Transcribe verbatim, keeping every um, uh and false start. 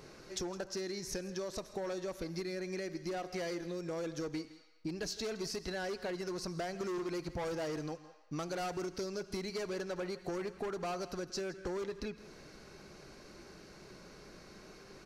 Choondacherry saint Joseph college of എഞ്ചിനീയറിംഗിലെ വിദ്യാർത്ഥിയായിരുന്നു Noel Joby. Industrial വിസിറ്റിനായി കഴിഞ്ഞ ദിവസം ബാംഗ്ലൂരുവിലേക്ക് പോയതായിരുന്നു. മംഗലാപുരത്ത് നിന്ന് തിരികെ വരുന്ന വഴി കോഴിക്കോട് ഭാഗത്ത് വെച്ച് ടോയ്ലറ്റിൽ